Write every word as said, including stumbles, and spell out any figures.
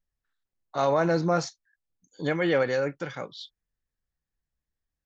Ah, bueno, es más, yo me llevaría a Doctor House.